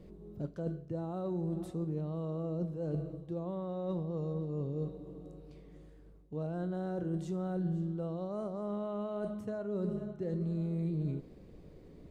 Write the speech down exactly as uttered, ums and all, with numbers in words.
فقد دعوت بهذا الدعاء وأنا أرجو أن لا تردني